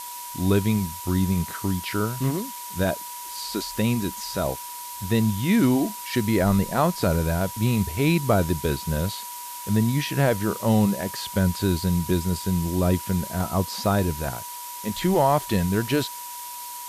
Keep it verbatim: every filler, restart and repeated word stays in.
living, breathing creature mm-hmm. that sustains itself, then you should be on the outside of that, being paid by the business, and then you should have your own expenses and business and life and outside of that. And too often, they're just